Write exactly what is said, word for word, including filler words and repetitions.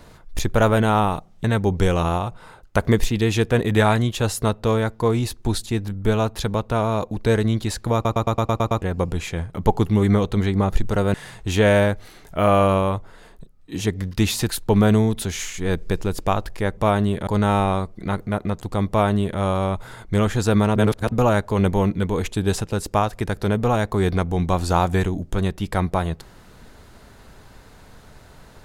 připravená nebo byla, tak mi přijde, že ten ideální čas na to, jako jí spustit, byla třeba ta úterní tisková Babiše. Pokud mluvíme o tom, že jí má připraven, že... Uh, že když si vzpomenu, což je pět let zpátky, jak páni jako na, na, na, na tu kampaň uh, Miloše Zemana byla jako, nebo, nebo ještě deset let zpátky, tak to nebyla jako jedna bomba v závěru úplně té kampaně.